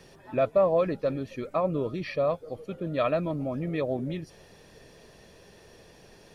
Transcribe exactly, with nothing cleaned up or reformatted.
La parole est à Monsieur Arnaud Richard, pour soutenir l'amendement numéro mille.